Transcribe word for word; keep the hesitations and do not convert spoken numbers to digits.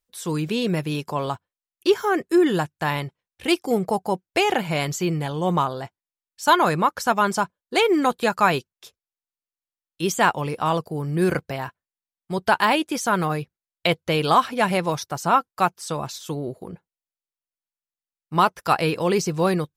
kutsui viime viikolla ihan yllättäen Rikun koko perheen sinne lomalle. Sanoi maksavansa lennot ja kaikki. Isä oli alkuun nyrpeä, mutta äiti sanoi, ettei lahjahevosta saa katsoa suuhun. Matka ei olisi voinut